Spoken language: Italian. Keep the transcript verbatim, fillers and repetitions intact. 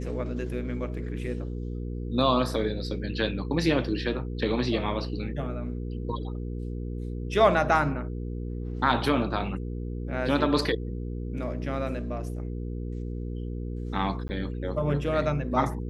quando ho detto che mi è morto il criceto. No, non stavo vedendo, sto piangendo. Come si chiama il tuo criceto? Cioè, come si chiamava, scusami? Jonathan. Jonathan. Ah, Jonathan. Eh, Jonathan sì. Boschetti? No, Jonathan e basta. Ah, ok, ok. Proprio okay, Jonathan okay. e basta.